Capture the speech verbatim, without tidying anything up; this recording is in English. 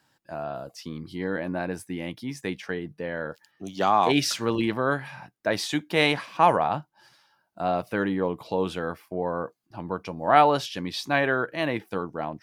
uh, team here, and that is the Yankees. They trade their yeah. ace reliever, Daisuke Hara, a thirty-year-old closer, for Humberto Morales, Jimmy Snyder, and a third-round